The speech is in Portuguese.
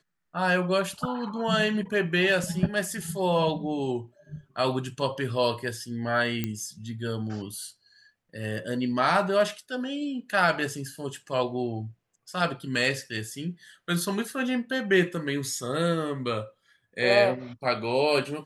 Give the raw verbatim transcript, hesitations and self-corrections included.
Ah, eu gosto de uma M P B assim, mas se for algo, algo de pop rock assim, mais, digamos, é, animado, eu acho que também cabe assim, se for tipo algo, sabe, que mescle assim. Mas eu sou muito fã de M P B também, o samba, é, É, um pagode.